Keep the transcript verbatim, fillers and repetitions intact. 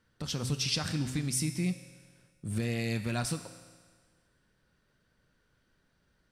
אתה עכשיו לעשות שישה חילופים מסיטי, ולעשות...